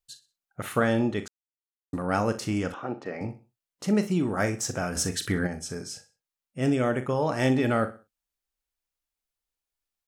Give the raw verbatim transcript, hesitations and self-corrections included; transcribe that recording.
A friend explains the morality of hunting. Timothy writes about his experiences in the article and in our